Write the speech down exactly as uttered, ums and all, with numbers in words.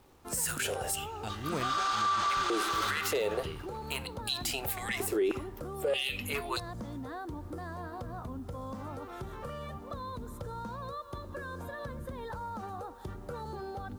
Socialism was written in eighteen forty-three, and it was